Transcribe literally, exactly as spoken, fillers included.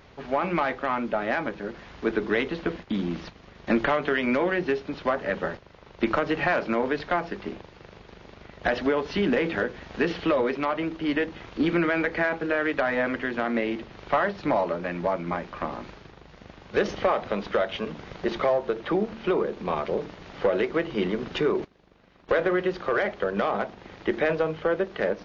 one micron diameter with the greatest of ease, encountering no resistance whatever, because it has no viscosity. As we'll see later, this flow is not impeded even when the capillary diameters are made far smaller than one micron. This thought construction is called the two-fluid model for liquid helium two. Whether it is correct or not depends on further tests